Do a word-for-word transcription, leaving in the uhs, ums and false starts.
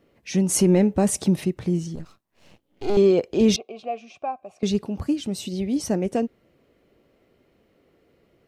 Je ne sais même pas ce qui me fait plaisir. Et, et, je, et je la juge pas parce que j'ai compris, je me suis dit oui, ça m'étonne.